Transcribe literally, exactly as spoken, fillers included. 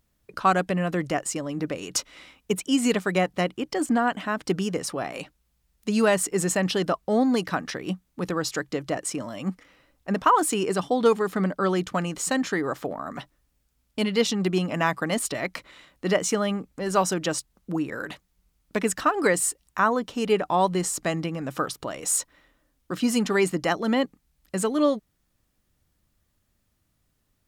caught up in another debt ceiling debate. It's easy to forget that it does not have to be this way. The U S is essentially the only country with a restrictive debt ceiling, and the policy is a holdover from an early twentieth century reform. In addition to being anachronistic, the debt ceiling is also just weird because Congress allocated all this spending in the first place. Refusing to raise the debt limit is a little